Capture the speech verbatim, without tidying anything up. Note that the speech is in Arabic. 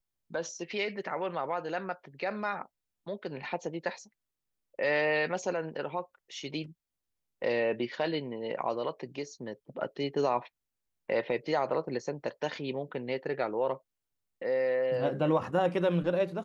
بس في عده عوامل مع بعض لما بتتجمع ممكن الحادثه دي تحصل. آه، مثلا ارهاق شديد آه، بيخلي ان عضلات الجسم تبقى تبتدي تضعف، آه، فيبتدي عضلات اللسان ترتخي، ممكن ان هي ترجع لورا. ده آه، ده لوحدها كده من غير اي